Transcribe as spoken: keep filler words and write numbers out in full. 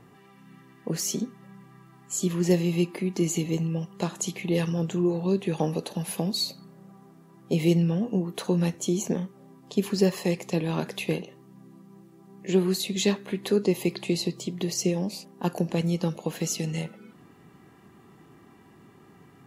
Aussi, si vous avez vécu des événements particulièrement douloureux durant votre enfance, événements ou traumatismes qui vous affectent à l'heure actuelle, je vous suggère plutôt d'effectuer ce type de séance accompagné d'un professionnel.